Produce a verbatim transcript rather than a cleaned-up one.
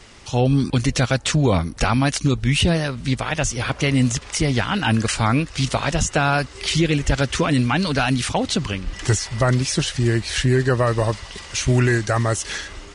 Raum und Literatur. Damals nur Bücher. Wie war das? Ihr habt ja in den siebziger Jahren angefangen. Wie war das da, queere Literatur an den Mann oder an die Frau zu bringen? Das war nicht so schwierig. Schwieriger war überhaupt Schwule damals